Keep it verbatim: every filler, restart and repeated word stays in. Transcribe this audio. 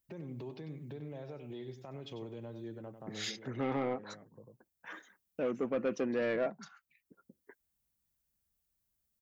दिन दो तीन दिन ऐसा रेगिस्तान में छोड़ देना चाहिए बिना खाने के, मैं हाँ हाँ, अपने आप को। तब तो पता चल जाएगा।